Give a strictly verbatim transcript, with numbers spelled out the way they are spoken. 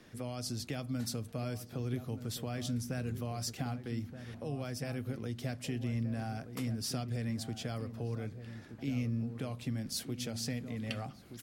Advises governments of both political persuasions. That advice can't be always adequately captured in uh, in the subheadings which are reported in documents which are sent in error.